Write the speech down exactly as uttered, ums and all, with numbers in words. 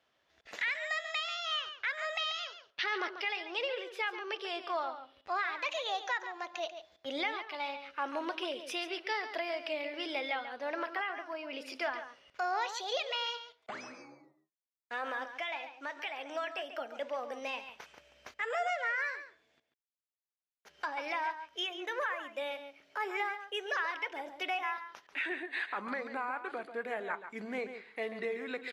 മക്കളെ എങ്ങനെ വിളിച്ച അമ്മമ്മ കേക്കോ? ഓ അതൊക്കെ കേക്കോ അമ്മമ്മക്ക്? ഇല്ല മക്കളെ, അമ്മമ്മക്ക് ചെവിക്ക് അത്ര കേൾവില്ലല്ലോ, അതുകൊണ്ട് മക്കളെ അവിടെ പോയി വിളിച്ചിട്ട് വാ. ഓ ശരി അമ്മേ. ആ മക്കളെ മക്കളെ എങ്ങോട്ടേക്ക് കൊണ്ടുപോകുന്നേ? അമ്മമ്മ അല്ല എന്തുവാ ഇത്? അല്ല ഇന്ന് ആരുടെ ബർത്ത്ഡേയാ? അമ്മ ഇന്ന് ആരുടെ ബർത്ത്ഡേ അല്ല, ഇന്ന് എന്റെ